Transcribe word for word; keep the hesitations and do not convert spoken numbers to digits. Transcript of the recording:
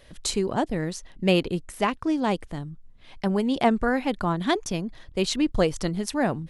two others made exactly like them, and when the emperor had gone hunting, they should be placed in his room.